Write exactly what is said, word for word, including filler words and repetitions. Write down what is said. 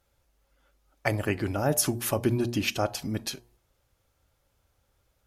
Ein Regionalzug verbindet die Stadt mit